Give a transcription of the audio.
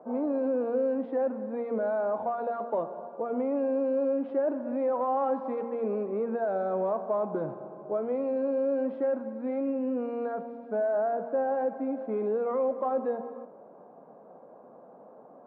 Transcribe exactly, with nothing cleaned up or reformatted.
من شر ما خلق ومن شر غاسق إذا وقب ومن شر النفاثات في العقد